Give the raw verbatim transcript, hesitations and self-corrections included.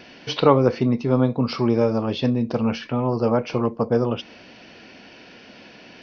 Es troba definitivament consolidada a l'agenda internacional el debat sobre el paper de l'estat.